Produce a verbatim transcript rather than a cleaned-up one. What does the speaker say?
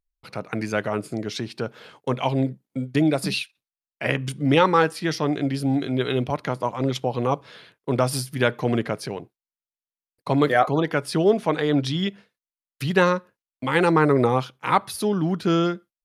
hat an dieser ganzen Geschichte. Und auch 'n 'n Ding, das ich, äh, b mehrmals hier schon in diesem in dem in dem Podcast auch angesprochen habe, und das ist wieder Kommunikation. Kommu Ja. Kommunikation von A M G wieder meiner Meinung nach absolute